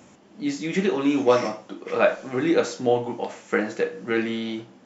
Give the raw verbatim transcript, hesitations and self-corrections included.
is usually only one or two like really a small group of friends that really